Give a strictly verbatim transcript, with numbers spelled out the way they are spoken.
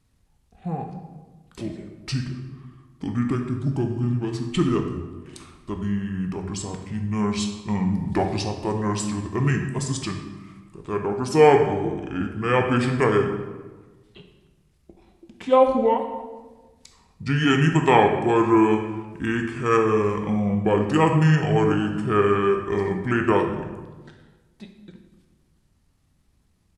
हाँ ठीक है ठीक है। तो डिटेक्टिव भूखा भूखे की बात से चले जाते हैं। तभी डॉक्टर साहब की नर्स डॉक्टर साहब का नर्स जो नहीं असिस्टेंट कहता है, डॉक्टर साहब एक नया पेशेंट आया। क्या हुआ जी? ये नहीं पता, पर एक है बाल्टी आदमी और एक है प्लेट आदमी।